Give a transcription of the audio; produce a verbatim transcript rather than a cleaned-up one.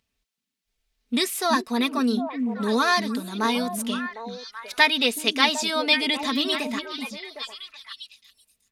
ルッソは子猫にノワールと名前をつけ、二人で世界中を巡る旅に出た。